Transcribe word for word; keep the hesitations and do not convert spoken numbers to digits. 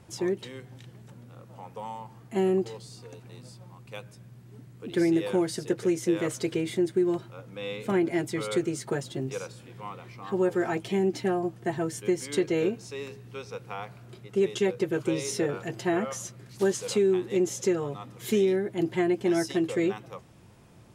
And during the course of the police investigations, we will find answers to these questions. However, I can tell the House this today. The objective of these uh, attacks was to instill fear and panic in our country,